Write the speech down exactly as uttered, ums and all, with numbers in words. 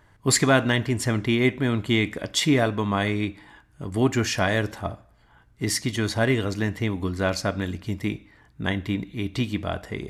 उसके बाद nineteen seventy eight में उनकी एक अच्छी एल्बम आई, वो जो शायर था। इसकी जो सारी गज़लें थीं वो गुलजार साहब ने लिखी थी। नाइनटीन एटी की बात है ये।